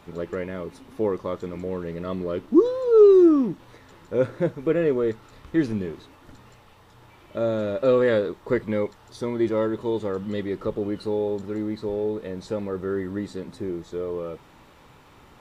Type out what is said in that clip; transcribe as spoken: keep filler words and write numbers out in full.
Like right now, it's four o'clock in the morning, and I'm like, woo! Uh, but anyway, here's the news. Uh, oh yeah, quick note. Some of these articles are maybe a couple weeks old, three weeks old, and some are very recent too. So, uh,